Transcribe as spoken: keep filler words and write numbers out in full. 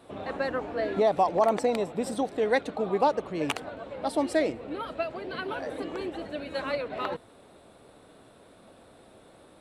a better place. Yeah, but what I'm saying is this is all theoretical without the creator. That's what I'm saying. No, but we're not, I'm not disagreeing that there is a higher power.